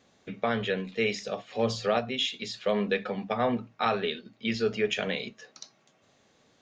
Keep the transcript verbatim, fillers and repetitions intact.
The pungent taste of horseradish is from the compound allyl isothiocanate.